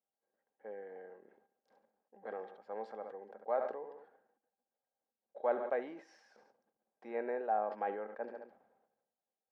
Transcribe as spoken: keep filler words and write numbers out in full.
Eh, bueno, nos pasamos a la pregunta cuatro. ¿Cuál país tiene la mayor cantidad?